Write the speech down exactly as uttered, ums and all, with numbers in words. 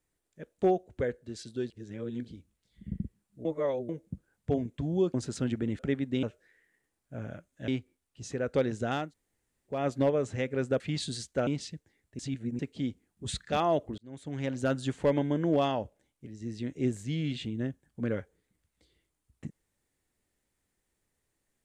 É pouco perto desses dois meses. É o link. O um pontua concessão de benefício previdência uh, que será atualizado com as novas regras da benefícios de estadência. Tem evidência que os cálculos não são realizados de forma manual. Eles exigem, exigem né? ou melhor,